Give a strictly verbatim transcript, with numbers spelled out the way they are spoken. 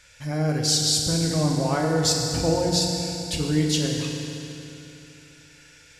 pad is suspended on wires and pulleys to reach a